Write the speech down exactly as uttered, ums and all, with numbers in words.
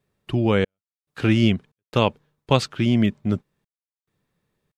tuoja krim, tab pas krimit në